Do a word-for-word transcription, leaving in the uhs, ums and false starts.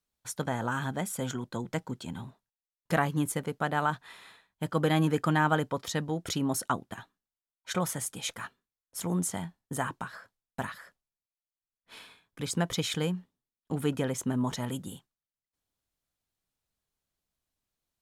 plastové láhve se žlutou tekutinou. Krajnice vypadala, jako by na ní vykonávali potřebu přímo z auta. Šlo se stěžka. Slunce, zápach, prach. Když jsme přišli, uviděli jsme moře lidí.